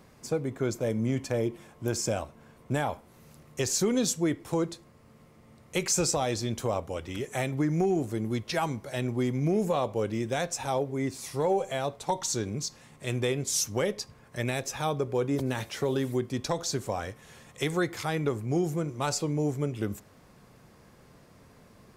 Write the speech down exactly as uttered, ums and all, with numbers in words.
because they mutate the cell. Now, as soon as we put exercise into our body and we move and we jump and we move our body, that's how we throw out toxins and then sweat, and that's how the body naturally would detoxify. Every kind of movement, muscle movement, lymph